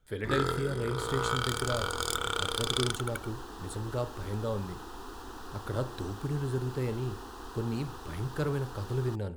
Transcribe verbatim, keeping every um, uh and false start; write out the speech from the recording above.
Philadelphia rail station దగ్గర భద్రత గురించి నాకు నిజంగా భయంగా ఉంది. అక్కడ దోపిడీలు జరుగుతాయని కొన్ని భయంకరమైన కథలు విన్నాను.